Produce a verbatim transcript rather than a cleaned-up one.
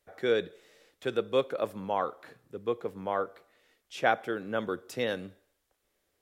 could, to the book of Mark, the book of Mark, chapter number ten.